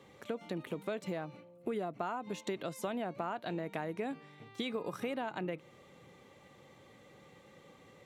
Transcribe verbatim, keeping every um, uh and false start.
Club dem Club Voltaire. Uja Bar besteht aus Sonja Barth an der Geige, Diego Ojeda an der